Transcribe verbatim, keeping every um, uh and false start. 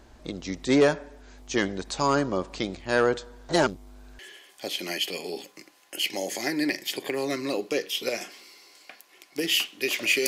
in Judea during the time of King Herod. Yeah. That's a nice little small find, isn't it? Just look at all them little bits there. This this machine